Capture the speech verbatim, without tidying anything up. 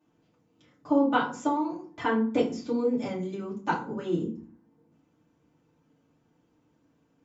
Koh Buck Song, Tan Teck Soon and Lui Tuck Yew